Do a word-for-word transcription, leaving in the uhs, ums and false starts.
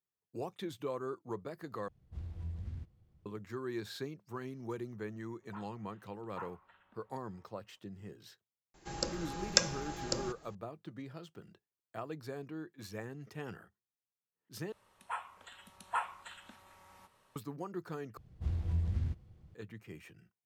walked his daughter, Rebecca Garland, to the luxurious Saint Vrain wedding venue in Longmont, Colorado, her arm clutched in his. He was leading her to her about-to-be husband, Alexander Zan Tanner. Zan was the wonderkind education.